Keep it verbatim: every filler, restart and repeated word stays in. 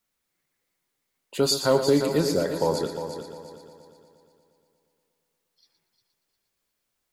Just how big is that closet?